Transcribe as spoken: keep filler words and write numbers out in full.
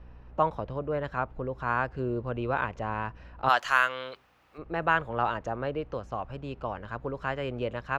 ต้องขอโทษด้วยนะครับคุณลูกค้าคือพอดีว่าอาจจะเอ่อทางแม่บ้านของเราอาจจะไม่ได้ตรวจสอบให้ดีก่อนนะครับคุณลูกค้าใจเย็นๆนะครับ